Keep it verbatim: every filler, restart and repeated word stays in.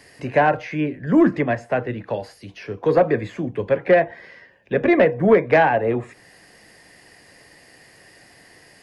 l'ultima estate di Kostic, cosa abbia vissuto, perché le prime due gare